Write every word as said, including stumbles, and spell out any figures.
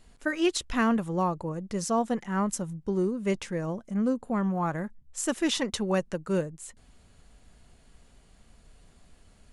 For each pound of logwood, dissolve an ounce of blue vitriol in lukewarm water, sufficient to wet the goods.